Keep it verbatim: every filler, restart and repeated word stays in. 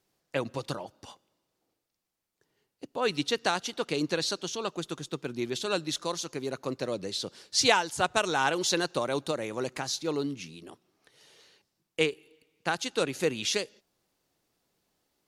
è un po' troppo. E poi dice Tacito che è interessato solo a questo che sto per dirvi, solo al discorso che vi racconterò adesso. Si alza a parlare un senatore autorevole, Cassio Longino. E Tacito riferisce